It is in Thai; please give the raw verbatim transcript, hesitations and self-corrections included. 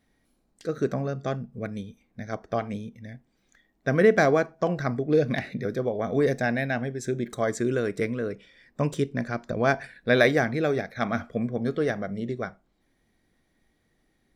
ก็คือต้องเริ่มต้นวันนี้นะครับตอนนี้นะแต่ไม่ได้แปลว่าต้องทำทุกเรื่องนะเดี๋ยวจะบอกว่าอุ้ยอาจารย์แนะนำให้ไปซื้อ Bitcoin ซื้อเลยเจ๊งเลยต้องคิดนะครับแต่ว่าหลายๆอย่างที่เราอยากทำอ่ะผมผมยกตัวอย่างแบบนี้ดีกว่า